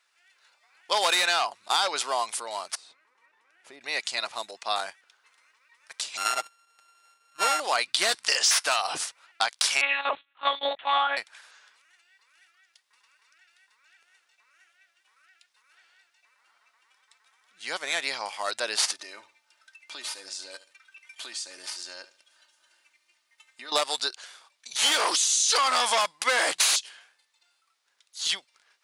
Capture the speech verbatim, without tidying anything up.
Well, what do you know? I was wrong for once. Feed me a can of humble pie. A can of... Where do I get this stuff? A can of humble pie? Do you have any idea how hard that is to do? Please say this is it. Please say this is it. Your level did... You son of a bitch! You...